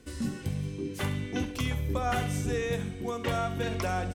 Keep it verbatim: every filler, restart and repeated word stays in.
O que fazer quando a verdade